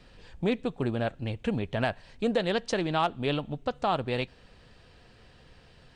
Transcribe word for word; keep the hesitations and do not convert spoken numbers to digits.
மீட்புக் குழுவினர் நேற்று மீட்டனர். இந்த நிலச்சரிவினால் மேலும் முப்பத்தாறு பேரை